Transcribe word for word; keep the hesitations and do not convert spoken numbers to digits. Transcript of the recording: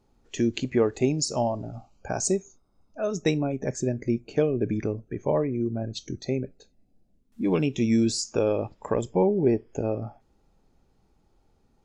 to keep your teams on uh, passive, else they might accidentally kill the beetle before you manage to tame it. You will need to use the crossbow with uh,